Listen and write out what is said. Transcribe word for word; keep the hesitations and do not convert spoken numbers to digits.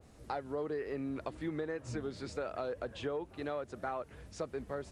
I wrote it in a few minutes. It was just a, a, a joke, you know, it's about something personal.